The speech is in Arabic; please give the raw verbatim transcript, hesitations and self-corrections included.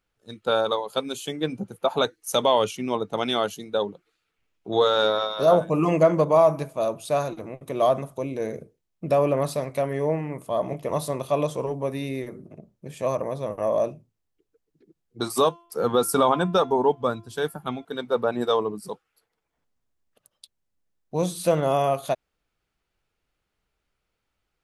انت لو اخدنا الشنجن انت تفتح لك سبعة وعشرين ولا ثمانية وعشرين دولة. و لا وكلهم جنب بعض فسهل، ممكن لو قعدنا في كل دولة مثلا كام يوم فممكن أصلا نخلص أوروبا دي في شهر مثلا أو أقل. بالظبط. بس لو هنبدأ بأوروبا انت شايف احنا ممكن نبدأ بأنهي دولة بالظبط؟ بص أنا